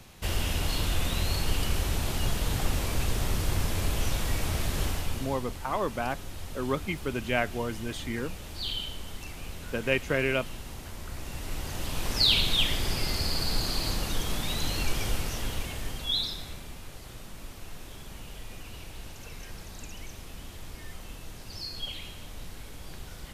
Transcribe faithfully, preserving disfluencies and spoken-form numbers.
More of a power back, a rookie for the Jaguars this year that they traded up.